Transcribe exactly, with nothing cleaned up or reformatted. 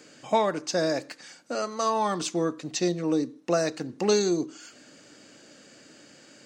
heart attack. Uh, my arms were continually black and blue.